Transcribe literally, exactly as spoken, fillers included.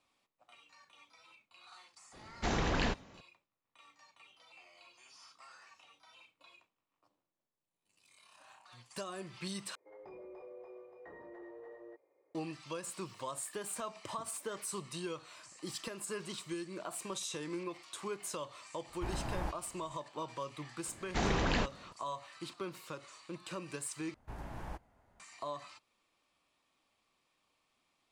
Dein Beat. Und weißt du was, deshalb passt er zu dir. Ich cancel dich wegen Asthma-Shaming auf Twitter. Obwohl ich kein Asthma hab, aber du bist behindert. Ah, ich bin fett und kann deswegen... Ah...